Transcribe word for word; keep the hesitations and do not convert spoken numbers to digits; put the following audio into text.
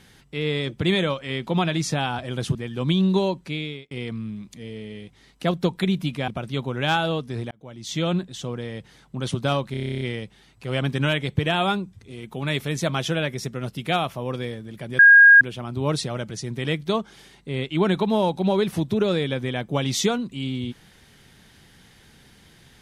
Eh, primero, eh, ¿cómo analiza el resultado del domingo? ¿Qué, eh, eh, ¿Qué autocrítica el Partido Colorado desde la coalición sobre un resultado que, que obviamente no era el que esperaban, eh, con una diferencia mayor a la que se pronosticaba a favor de, del candidato Yamandu Orsi, ahora presidente electo? Eh, y bueno, ¿cómo, cómo ve el futuro de la, de la coalición? Y